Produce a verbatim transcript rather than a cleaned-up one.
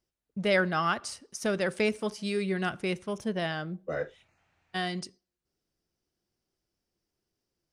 They're not. So they're faithful to you, you're not faithful to them. Right. And